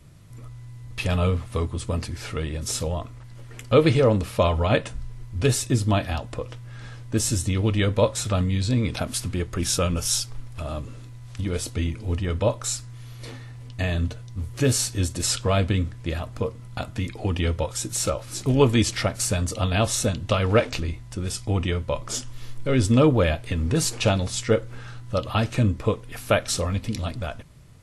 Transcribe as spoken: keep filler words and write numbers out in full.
piano, vocals one, two, three, and so on. Over here on the far right, this is my output. This is the audio box that I'm using. It happens to be a PreSonus um, U S B audio box, and this is describing the output at the audio box itself. So all of these track sends are now sent directly to this audio box. There is nowhere in this channel strip that I can put effects or anything like that.